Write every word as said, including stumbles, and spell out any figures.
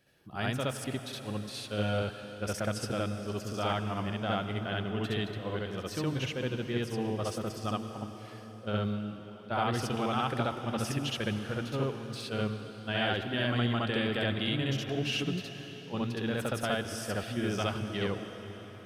Einsatz gibt und äh, das Ganze dann sozusagen am Ende an irgendeine wohltätige Organisation gespendet wird, so was da zusammenkommt. Ähm, da habe ich so drüber nachgedacht, ob man das hinspenden könnte. Und ähm, naja, ich bin ja immer jemand, der gerne gegen den Strom schwimmt. Und in letzter Zeit ist es ja viele Sachen hier